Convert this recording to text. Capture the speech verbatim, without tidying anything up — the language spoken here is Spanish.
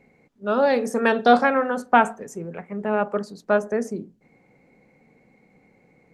¿no? Eh, se me antojan unos pastes y la gente va por sus pastes y